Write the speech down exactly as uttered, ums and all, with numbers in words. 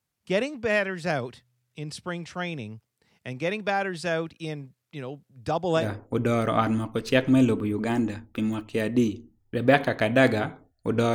getting batters out in spring training and getting batters out in, you know, double A. Yeah, udoro arma ko check melo bu Uganda pimwa kiadi. Rebecca Kadaga udoro